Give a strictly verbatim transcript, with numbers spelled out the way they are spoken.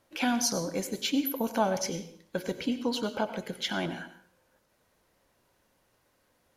The Council is the chief authority of the People's Republic of China.